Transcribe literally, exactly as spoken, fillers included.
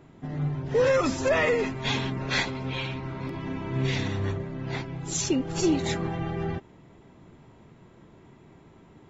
Lucy， 请记住。